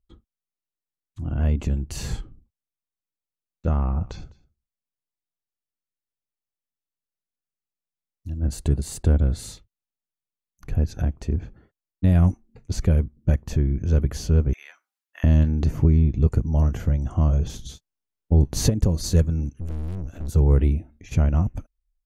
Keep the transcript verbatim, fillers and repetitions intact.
Agent start. And let's do the status. Okay, it's active. Now, let's go back to Zabbix server here. And if we look at monitoring hosts, well, CentOS seven has already shown up.